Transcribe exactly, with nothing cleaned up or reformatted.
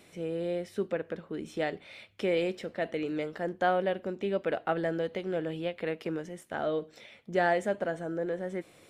Es súper perjudicial, que de hecho, Catherine, me ha encantado hablar contigo, pero hablando de tecnología, creo que hemos estado ya desatrasándonos hace